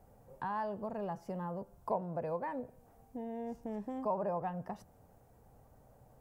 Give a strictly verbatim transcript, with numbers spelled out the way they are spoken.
algo relacionado con Breogán, uh-huh. con Breogán Castilla.